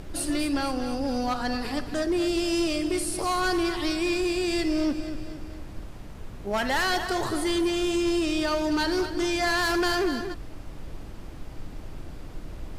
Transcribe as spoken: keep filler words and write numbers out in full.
مسلما وألحقني بالصالحين ولا تخزني يوم القيامة